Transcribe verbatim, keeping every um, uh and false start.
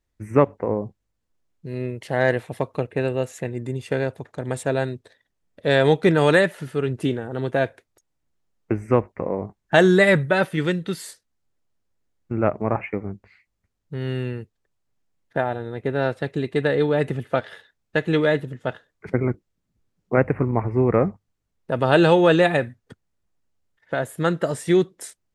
بالظبط اه. مم، مش عارف افكر كده، بس يعني اديني شويه افكر مثلا. آه، ممكن هو لعب في فيورنتينا انا متاكد. بالظبط اه. هل لعب بقى في يوفنتوس؟ لا ما راحش يوفنتوس. امم فعلا انا كده شكلي كده ايه، وقعت في الفخ. شكلي وقعت في الفخ. شكلك وقعت في المحظورة. طب هل هو لعب في اسمنت اسيوط؟